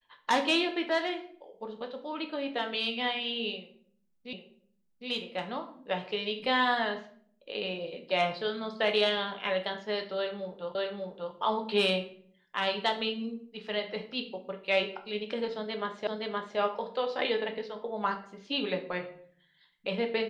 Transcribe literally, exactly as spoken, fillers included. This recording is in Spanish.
Aquí hay hospitales, por supuesto, públicos y también hay clí- clínicas, ¿no? Las clínicas, eh, ya eso no estaría al alcance de todo el mundo, aunque hay también diferentes tipos, porque hay clínicas que son demasiado costosas y otras que son como más accesibles, pues. Es